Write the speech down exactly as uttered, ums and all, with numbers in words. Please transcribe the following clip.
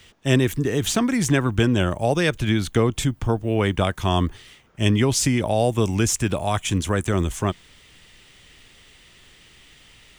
And if if somebody's never been there, all they have to do is go to purple wave dot com, and you'll see all the listed auctions right there on the front.